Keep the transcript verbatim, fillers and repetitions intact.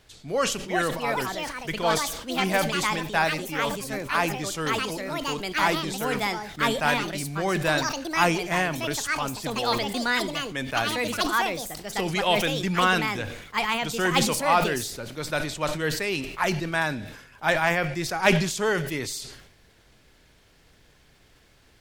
more superior, more superior of others, others because, because we have, we have this mentality, mentality of I deserve, I deserve, I deserve, I deserve mentality more than I am responsible. So we often demand mentality. The service of others. So we often demand the service of others. That's because that is what we are saying. I demand. I, I have this. I deserve this.